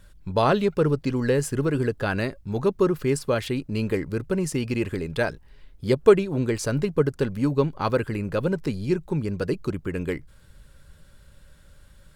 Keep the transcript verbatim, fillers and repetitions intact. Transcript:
பால்யப் பருவத்திலுள்ள சிறுவர்களுக்கான முகப்பரு ஃபேஸ் வாஷை நீங்கள் விற்பனை செய்கிறீர்கள் என்றால், எப்படி உங்கள் சந்தைப்படுத்தல் வியூகம் அவர்களின் கவனத்தை ஈர்க்கும் என்பதைக் குறிப்பிடுங்கள்.